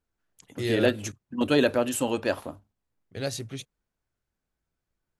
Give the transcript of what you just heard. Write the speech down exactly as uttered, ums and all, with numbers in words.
Ok, Et euh, là, du coup, selon toi, il a perdu son repère, quoi. mais là, c'est plus